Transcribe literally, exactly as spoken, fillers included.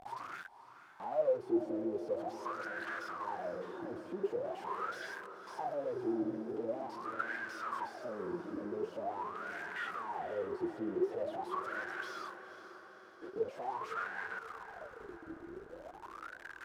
I also see yourself as a future actress. I also want self-esteem, emotion. I also feel attachment to others. The attraction.